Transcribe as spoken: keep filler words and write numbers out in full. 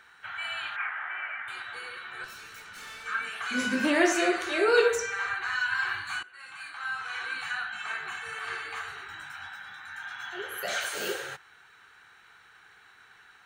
They're so cute. Sexy.